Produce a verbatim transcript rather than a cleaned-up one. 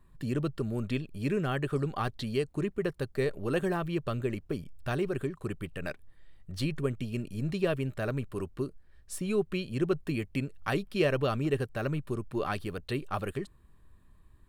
இருபத்து மூன்றில் இரு நாடுகளும் ஆற்றிய குறிப்பிடத்தக்க உலகளாவிய பங்களிப்பை தலைவர்கள் குறிப்பிட்டனர், ஜி டுவெண்ட்டியின் இந்தியாவின் தலைமைப் பொறுப்பு, சிஓபி இருபத்து எட்டின் ஐக்கிய அரபு அமீரகத் தலைமைப் பொறுப்பு ஆகியவற்றை அவர்கள்